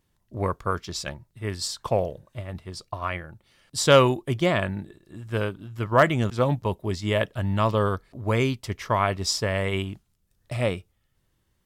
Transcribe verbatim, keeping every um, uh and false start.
were purchasing his coal and his iron. So again, the the writing of his own book was yet another way to try to say, hey,